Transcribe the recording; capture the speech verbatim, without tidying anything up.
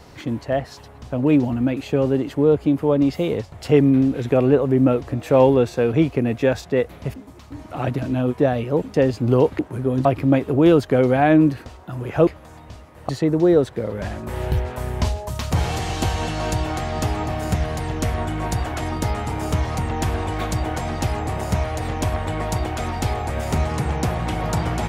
test, and we want to make sure that it's working for when he's here. Tim has got a little remote controller so he can adjust it. If, I don't know, Dale says, look, we're going, I can make the wheels go round, and we hope to see the wheels go round.